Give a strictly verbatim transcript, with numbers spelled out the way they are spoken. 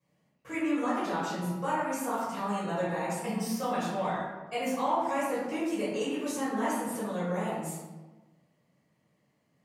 Premium luggage options, buttery soft Italian leather bags, and so much more. And it's all priced at fifty to eighty percent less than similar brands.